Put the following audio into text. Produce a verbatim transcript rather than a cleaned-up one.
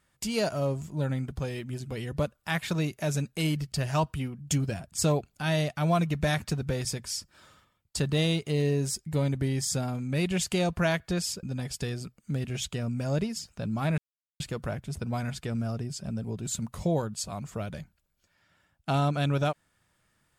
idea of learning to play music by ear, but actually as an aid to help you do that. So I, I want to get back to the basics. Today is going to be some major scale practice. The next day is major scale melodies, then minor scale practice, then minor scale melodies, and then we'll do some chords on Friday. Um, and without